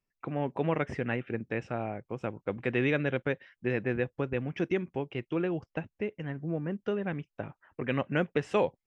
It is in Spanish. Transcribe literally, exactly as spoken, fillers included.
¿Cómo, cómo reaccionáis frente a esa cosa? Porque que te digan de repente, de- de- después de mucho tiempo, que tú le gustaste en algún momento de la amistad. Porque no, no empezó.